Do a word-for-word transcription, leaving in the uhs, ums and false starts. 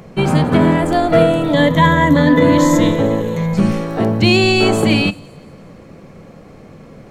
He's a dazzling, a diamond receipt, a D C